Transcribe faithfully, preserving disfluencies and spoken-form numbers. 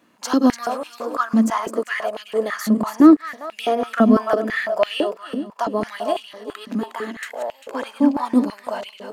जब म रोजको कर्मचारीको बारेमा गुनासो गर्न बिहान प्रबन्धक कहाँ गएँ तब मैले पेटमा गाँठो परेको अनुभव गरेँ।